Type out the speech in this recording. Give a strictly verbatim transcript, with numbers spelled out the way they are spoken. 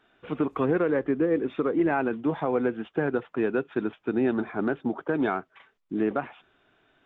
في القاهرة الاعتداء الإسرائيلي على الدوحة والذي استهدف قيادات فلسطينية من حماس مجتمعة لبحث